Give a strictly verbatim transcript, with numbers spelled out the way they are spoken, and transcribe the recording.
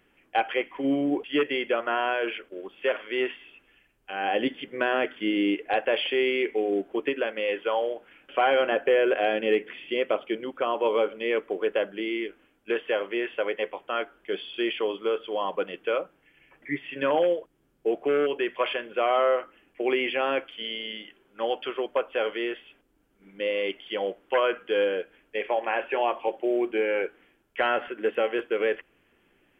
après coup, s'il y a des dommages au service, à l'équipement qui est attaché au côté de la maison, faire un appel à un électricien parce que nous, quand on va revenir pour rétablir le service, ça va être important que ces choses-là soient en bon état. Puis sinon, au cours des prochaines heures, pour les gens qui n'ont toujours pas de service, mais qui n'ont pas de, d'informations à propos de quand le service devrait être